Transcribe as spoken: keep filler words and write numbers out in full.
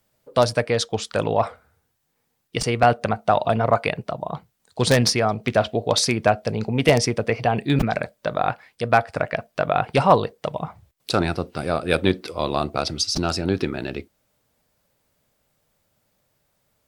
ottaa sitä keskustelua, ja se ei välttämättä ole aina rakentavaa, kun sen sijaan pitäisi puhua siitä, että niin kuin miten siitä tehdään ymmärrettävää ja backtrackattavaa ja hallittavaa. Se on ihan totta, ja, ja nyt ollaan pääsemässä sen asian ytimeen, eli